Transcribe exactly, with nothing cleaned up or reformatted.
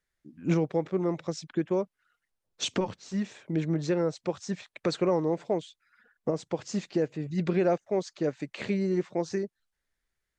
Je reprends un peu le même principe que toi. Sportif, mais je me dirais un sportif, parce que là, on est en France. Un sportif qui a fait vibrer la France, qui a fait crier les Français.